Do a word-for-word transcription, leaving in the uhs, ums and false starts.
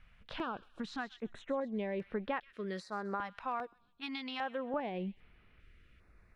account for such extraordinary forgetfulness on my part in any other way.